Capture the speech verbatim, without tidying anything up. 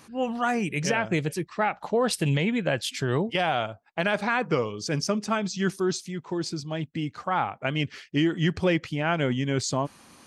Well, right. Exactly. Yeah. If it's a crap course, then maybe that's true. Yeah. And I've had those. And sometimes your first few courses might be crap. I mean, you, you play piano, you know, song